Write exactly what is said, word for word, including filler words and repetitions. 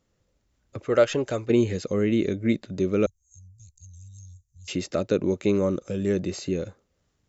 A production company has already agreed to develop and back an idea which he started working on earlier this year